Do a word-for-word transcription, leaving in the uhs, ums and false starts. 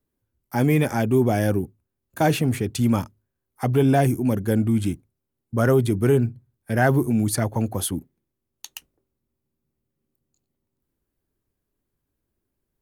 Aminu Ado Bayero, Kashim Shettima, Abdullahi Umar Ganduje, Barau Jibrin, Rabi'u Musa Kwankwaso.